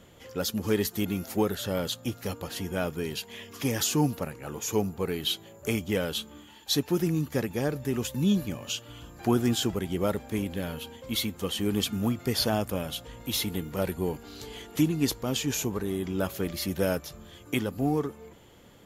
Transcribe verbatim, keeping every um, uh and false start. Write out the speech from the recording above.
Las mujeres tienen fuerzas y capacidades que asombran a los hombres. Ellas se pueden encargar de los niños, pueden sobrellevar penas y situaciones muy pesadas y, sin embargo, tienen espacio sobre la felicidad, el amor